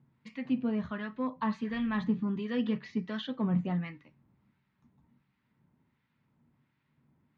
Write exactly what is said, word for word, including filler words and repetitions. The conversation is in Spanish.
Este tipo de joropo ha sido el más difundido y exitoso comercialmente.